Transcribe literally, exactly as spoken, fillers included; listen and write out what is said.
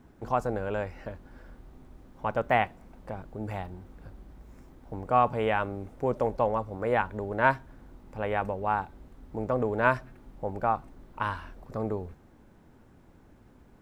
ข้อเสนอเลยหอแต๋วแตกกับคุณแผนผมก็พยายามพูดตรงๆว่าผมไม่อยากดูนะภรรยาบอกว่ามึงต้องดูนะผมก็อ่ากูต้องดู